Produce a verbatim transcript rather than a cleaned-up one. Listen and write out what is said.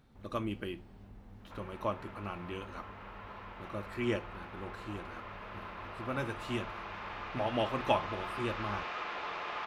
แล้วก็มีไปสมัยก่อนติดพนันเยอะครับแล้วก็เครียดเป็นโรคเครียดครับคิดว่าน่าจะเครียดหมอหมอคนก่อนบอกเครียดมาก